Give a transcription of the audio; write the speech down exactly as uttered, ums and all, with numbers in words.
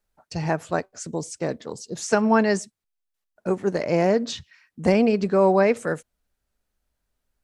to have flexible schedules. If someone is over the edge, they need to go away for